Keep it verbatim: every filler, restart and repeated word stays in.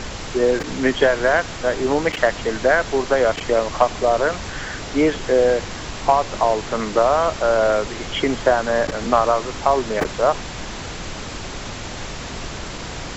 e, mücərrəd və ümumi şəkildə burada yaşayan xalqların bir e, ad altında e, kimsəni narazı salmayacaq